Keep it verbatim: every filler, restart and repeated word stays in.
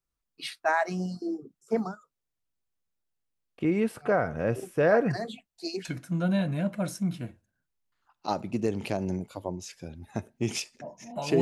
estarem remando. Que isso, cara? É Uma sério? grande queixa. Çıktığında ne ne yaparsın ki? Abi giderim kendimi kafamı sıkarım. Hiç şey